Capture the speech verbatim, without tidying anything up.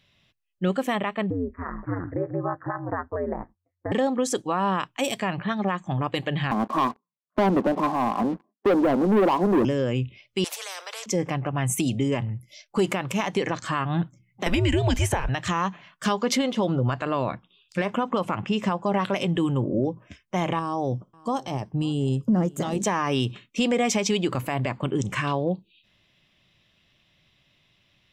หนูกับแฟนรักกันดีค่ะเรียกได้ว่าคลั่งรักเลยแหละเริ่มรู้สึกว่าไอ้อาการคลั่งรักของเราเป็นปัญหาค่ะแฟนหนูเป็นทหารส่วนใหญ่ไม่มีเวลาให้หนูเลยปีที่แล้วไม่ได้เจอกันประมาณสี่เดือนคุยกันแค่อาทิตย์ละครั้งแต่ไม่มีเรื่องมือที่สามนะคะเขาก็ชื่นชมหนูมาตลอดและครอบครัวฝั่งพี่เขาก็รักและเอ็นดูหนูแต่เราก็แอบมีน้อยใจน้อยใจที่ไม่ได้ใช้ชีวิตอยู่กับแฟนแบบคนอื่นเขา